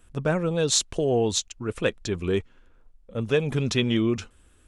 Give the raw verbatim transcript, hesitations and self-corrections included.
The Baroness paused reflectively, and then continued,